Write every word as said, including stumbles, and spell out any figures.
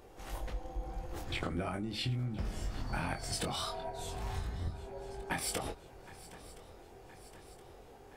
Ich komme da nicht hin. Ah, es ist doch... Es ist doch...